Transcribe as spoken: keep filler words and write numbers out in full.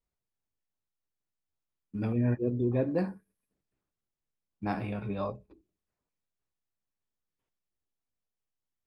ما بين الرياض وجدة. لا، هي الرياض.